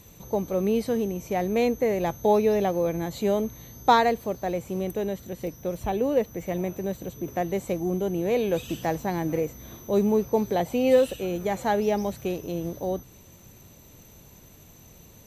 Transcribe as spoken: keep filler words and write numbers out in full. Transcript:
Compromisos inicialmente del apoyo de la gobernación para el fortalecimiento de nuestro sector salud, especialmente nuestro hospital de segundo nivel, el Hospital San Andrés. Hoy muy complacidos, eh, ya sabíamos que en otro